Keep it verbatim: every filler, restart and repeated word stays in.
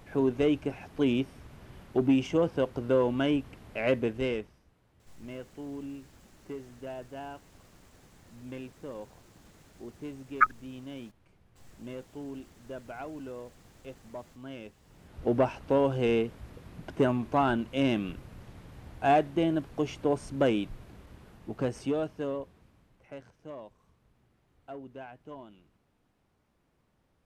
حوذيك حطيث وبيشوثق ذوميك عبذيث ميطول تزداداق ملثوخ وتزقب دينيك ميطول دبعولو اثبطنيث وبحطوه بتنطان ام ادين بقشتو صبيت وكسيوثو تحخثوخ او دعتون